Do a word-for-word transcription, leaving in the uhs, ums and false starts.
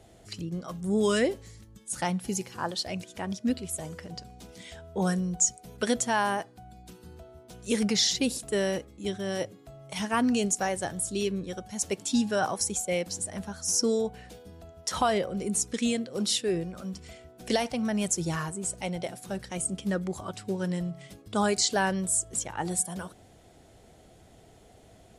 fliegen, obwohl es rein physikalisch eigentlich gar nicht möglich sein könnte. Und Britta, ihre Geschichte, ihre Herangehensweise ans Leben, ihre Perspektive auf sich selbst ist einfach so toll und inspirierend und schön. Und vielleicht denkt man jetzt so, ja, sie ist eine der erfolgreichsten Kinderbuchautorinnen Deutschlands, ist ja alles dann auch